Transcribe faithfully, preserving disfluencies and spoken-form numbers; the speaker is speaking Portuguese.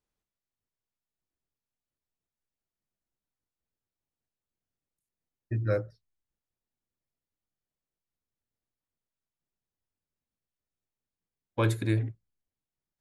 Exato. Pode crer.